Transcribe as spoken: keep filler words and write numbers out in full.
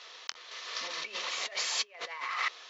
Убить соседа.